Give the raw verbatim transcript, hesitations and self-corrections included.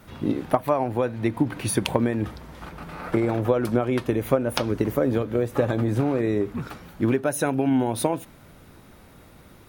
Et parfois, on voit des couples qui se promènent et on voit le mari au téléphone, la femme au téléphone. Ils auraient pu rester à la maison et ils voulaient passer un bon moment ensemble.